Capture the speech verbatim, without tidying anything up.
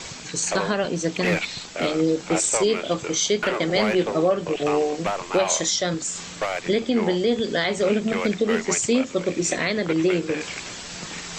في الصحراء إذا كان يعني في الصيف أو في الشتاء كمان بيبقى برضه وحشة الشمس. لكن بالليل عايزة أقولك ممكن تبقي في الصيف وتبقي سقعانة بالليل.